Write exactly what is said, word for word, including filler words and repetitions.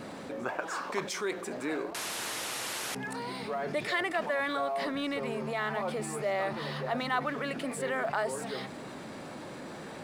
That's a good trick to do. They kind of got their own little community, the anarchists there. I mean, I wouldn't really consider us